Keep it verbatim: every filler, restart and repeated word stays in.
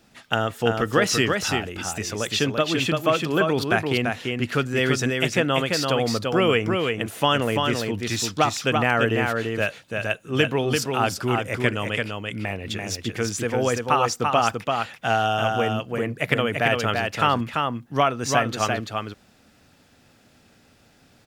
Uh, for, uh, progressive for progressive parties, parties this, election, this election, but we should but vote we should the Liberals, vote the Liberals back, in, because there because is an there is economic, economic storm, storm brewing, brewing, and finally, and finally this will this disrupt, will disrupt the narrative, narrative that, that, that Liberals, that Liberals are good, are good economic, economic managers, managers because they've always they've passed the buck, the buck uh, when, when, when economic when bad times have come, come right at the same right time. At the same time as